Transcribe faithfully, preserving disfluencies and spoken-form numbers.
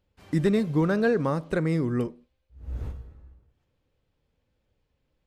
ഇതിന് ഗുണങ്ങൾ മാത്രമേ ഉള്ളൂ.